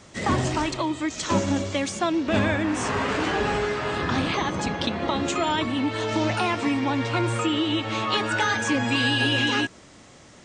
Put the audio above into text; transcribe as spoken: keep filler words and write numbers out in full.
Thoughts fight over top of their sunburns. I have to keep on trying, for everyone can see it's got to be.